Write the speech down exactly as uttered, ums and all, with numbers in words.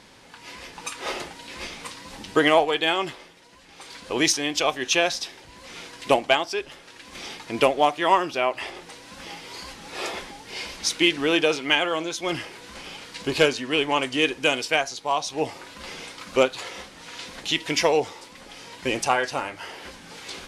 Bring it all the way down, at least an inch off your chest. Don't bounce it, and don't lock your arms out. Speed really doesn't matter on this one because you really want to get it done as fast as possible, but keep control the entire time.